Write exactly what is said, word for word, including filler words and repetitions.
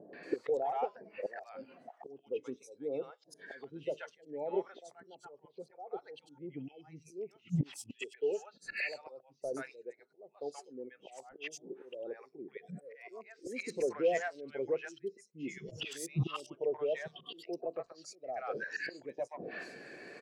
temporada, outro vai ser de antes, mas a gente já faz manobras para que na próxima temporada, que é um vídeo mais intenso de pessoas, ela possa estar entregue à população, pelo menos quase ou toda ela concluída. Esse projeto é um projeto executivo, diferente de outro projeto em contratação integrada. Por exemplo,